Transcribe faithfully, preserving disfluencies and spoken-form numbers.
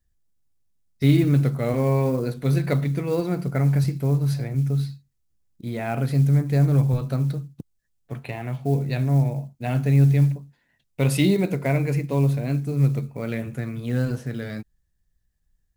Sí, me tocó, después del capítulo dos me tocaron casi todos los eventos y ya recientemente ya no lo juego tanto porque ya no juego, ya no, ya no he tenido tiempo. Pero sí, me tocaron casi todos los eventos, me tocó el evento de Midas, el evento